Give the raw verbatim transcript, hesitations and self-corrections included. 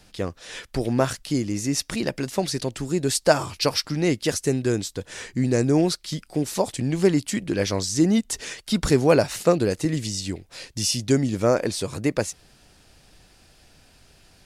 Pour marquer les esprits, la plateforme s'est entourée de stars, George Clooney et Kirsten Dunst. Une annonce qui conforte une nouvelle étude de l'agence Zenith qui prévoit la fin de la télévision. D'ici deux mille vingt, elle sera dépassée.